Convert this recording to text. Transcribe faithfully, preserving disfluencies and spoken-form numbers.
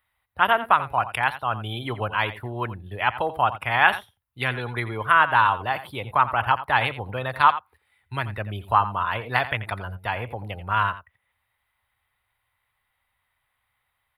ถ้าท่านฟังพอดแคสต์ตอนนี้อยู่บน iTunes หรือ Apple Podcast อย่าลืมรีวิวห้าดาวและเขียนความประทับใจให้ผมด้วยนะครับมันจะมีความหมายและเป็นกำลังใจให้ผมอย่างมาก